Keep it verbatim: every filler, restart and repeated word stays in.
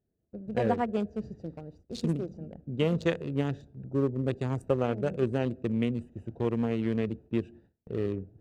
Bir de Evet. daha genç yaş için konuştuk. İkisi Şimdi için de. genç yaş grubundaki hastalarda özellikle menisküsü korumaya yönelik bir, eee